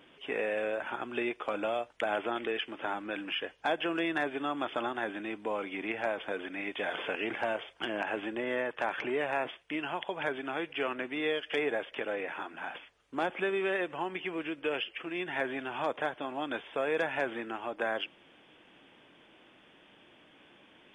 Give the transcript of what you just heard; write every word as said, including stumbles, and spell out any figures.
که حمله کالا بعضا بهش متحمل میشه. از جمله این هزینه‌ها مثلا هزینه بارگیری هست، هزینه جرثقیل هست، هزینه تخلیه هست. اینها خب هزینه‌های جانبی غیر از کرایه حمل هست. مطلبی و ابهامی که وجود داشت چون این هزینه‌ها تحت عنوان سایر هزینه‌ها در